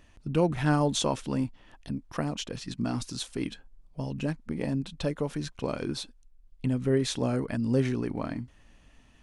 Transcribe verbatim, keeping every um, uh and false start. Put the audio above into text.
The dog howled softly and crouched at his master's feet, while Jack began to take off his clothes in a very slow and leisurely way.